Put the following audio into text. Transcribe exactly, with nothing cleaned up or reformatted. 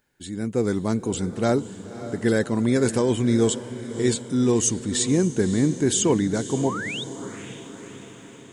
Presidenta del Banco Central, de que la economía de Estados Unidos es lo suficientemente sólida como